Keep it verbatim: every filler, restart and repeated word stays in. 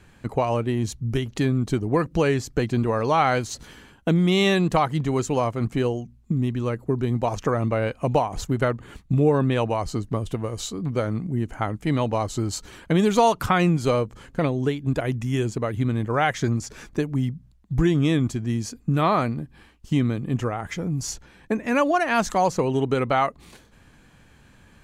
qualities baked into the workplace, baked into our lives, a man talking to us will often feel maybe like we're being bossed around by a, a boss. We've had more male bosses, most of us, than we've had female bosses. I mean, there's all kinds of kind of latent ideas about human interactions that we bring into these non-human interactions. And, and I want to ask also a little bit about